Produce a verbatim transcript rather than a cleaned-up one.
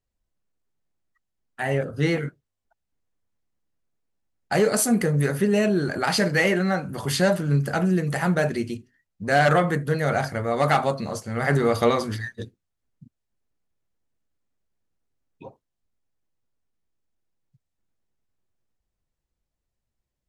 ايوه في. ايوه اصلا كان بيبقى في اللي هي العشر دقايق اللي انا بخشها في الامت... قبل الامتحان بدري دي. ده رعب الدنيا والاخره بقى، وجع بطن اصلا الواحد بيبقى خلاص مش قادر.